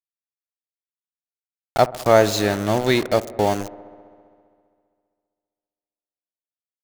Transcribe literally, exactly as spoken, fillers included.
Абхазия, Новый Афон.